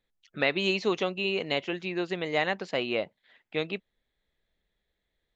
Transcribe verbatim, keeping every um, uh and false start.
मैं भी यही सोच रहा हूँ कि नेचुरल चीजों से मिल जाए ना तो सही है, क्योंकि